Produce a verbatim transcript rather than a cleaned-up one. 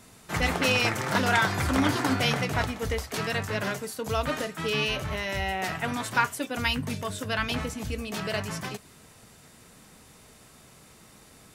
Perché, allora, sono molto contenta infatti di poter scrivere per questo blog, perché eh, è uno spazio per me in cui posso veramente sentirmi libera di scrivere.